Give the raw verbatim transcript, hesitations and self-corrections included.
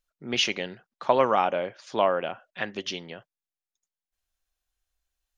Michigan, Colorado, Florida, and Virginia.